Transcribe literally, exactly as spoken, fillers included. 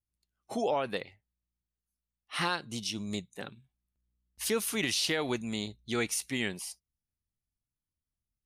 Who are they? How did you meet them? Feel free to share with me your experience.